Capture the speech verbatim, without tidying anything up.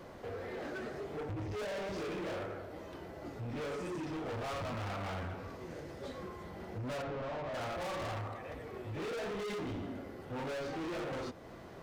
kupitia hii sheria ndio sisi tuko hapa mahakamani, na tunaomba ya kwamba vile nyinyi mmeshikilia